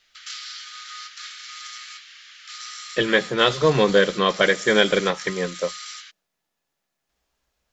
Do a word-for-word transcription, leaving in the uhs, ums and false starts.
El mecenazgo moderno apareció en el Renacimiento.